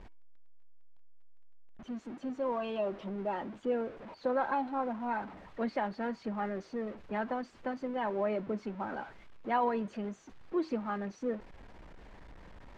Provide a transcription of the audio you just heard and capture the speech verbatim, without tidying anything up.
其实其实我也有同感。就说到爱好的话，我小时候喜欢的是，然后到到现在我也不喜欢了。然后我以前不喜欢的是